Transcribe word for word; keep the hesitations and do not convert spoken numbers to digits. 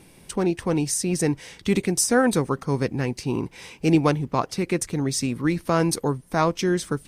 twenty twenty season due to concerns over COVID nineteen. Anyone who bought tickets can receive refunds or vouchers for